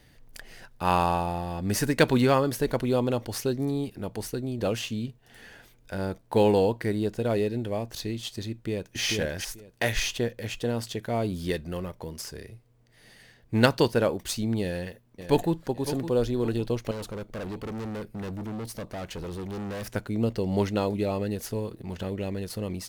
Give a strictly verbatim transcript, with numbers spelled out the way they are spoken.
A my se teďka podíváme, my se teďka podíváme na poslední, na poslední další kolo, který je teda jedna, dva, tři, čtyři, pět, šest. Ještě, ještě nás čeká jedno na konci. Na to teda upřímně, pokud, pokud se mi podaří odletět do toho Španělska, tak pravděpodobně ne, nebudu moc natáčet. Rozhodně ne v takovýmhle to. Možná uděláme něco, možná uděláme něco na místě.